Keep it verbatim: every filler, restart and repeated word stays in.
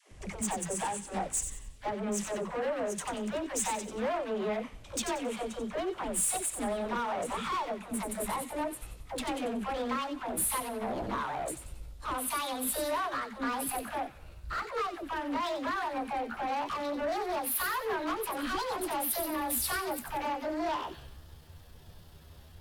The consensus estimates revenues for the quarter rose twenty-three percent year-over-year to two hundred fifty-three point six million dollars, ahead of consensus estimates of two hundred forty-nine point seven million dollars. Paul Sagan, C E O of Akamai, said, quote, Akamai performed very well in the third quarter, and we believe we have solid momentum heading into our seasonally strongest quarter of the year.